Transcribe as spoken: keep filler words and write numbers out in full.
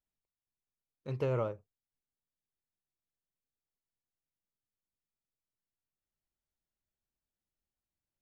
انت ايه رايك؟